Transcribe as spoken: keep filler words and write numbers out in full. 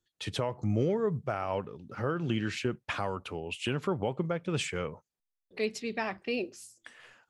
to talk more about her leadership power tools. Jennifer, welcome back to the show. Great to be back. Thanks.